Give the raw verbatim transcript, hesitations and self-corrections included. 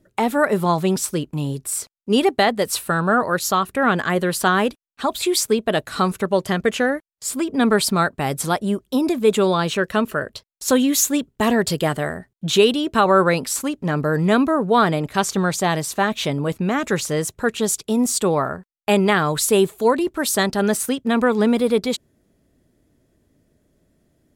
Ever-evolving sleep needs. Need a bed that's firmer or softer on either side? Helps you sleep at a comfortable temperature? Sleep Number smart beds let you individualize your comfort, so you sleep better together. J D Power ranks Sleep Number number one in customer satisfaction with mattresses purchased in-store. And now, save forty percent on the Sleep Number limited edition.